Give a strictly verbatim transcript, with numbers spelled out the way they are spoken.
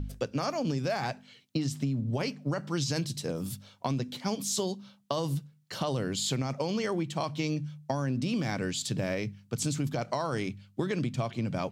But not only that, is the white representative on the Council of Colors. So not only are we talking R and D matters today, but since we've got Ari, we're going to be talking about